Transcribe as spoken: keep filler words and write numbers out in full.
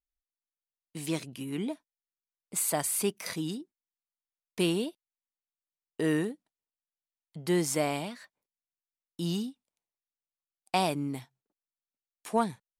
virgule, ça s'écrit P, E, deux R, I, N, point.